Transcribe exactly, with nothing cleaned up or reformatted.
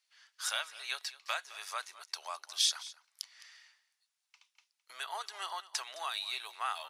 חייב להיות בד בבד עם התורה הקדושה. מאוד מאוד תמוה יהיה לומר